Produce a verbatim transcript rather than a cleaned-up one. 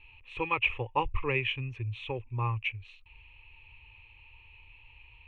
So much for operations in salt marshes.